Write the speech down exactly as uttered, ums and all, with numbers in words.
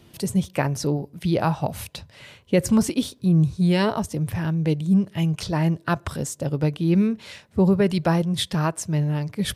ist nicht ganz so, wie erhofft. Jetzt muss ich Ihnen hier aus dem fernen Berlin einen kleinen Abriss darüber geben, worüber die beiden Staatsmänner gesprochen